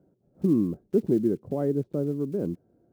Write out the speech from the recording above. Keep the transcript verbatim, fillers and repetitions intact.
Hmm, this may be the quietest I've ever been.